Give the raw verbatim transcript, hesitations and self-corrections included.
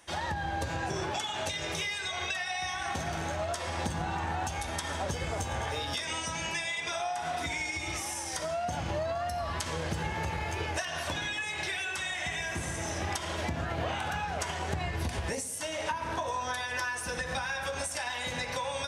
They say I fall and I so they fly from the sky and they go